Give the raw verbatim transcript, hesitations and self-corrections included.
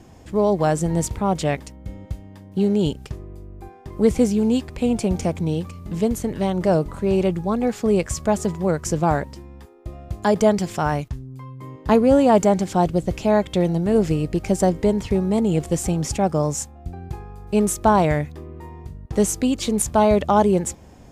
role was in this project. Unique. With his unique painting technique, Vincent van Gogh created wonderfully expressive works of art. Identify. I really identified with the character in the movie because I've been through many of the same struggles. Inspire. The speech inspired audience